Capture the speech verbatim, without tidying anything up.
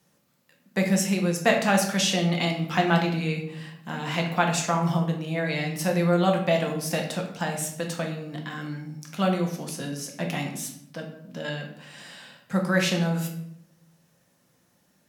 because he was baptised Christian and Paemariru uh, had quite a stronghold in the area, and so there were a lot of battles that took place between um, colonial forces against the the progression of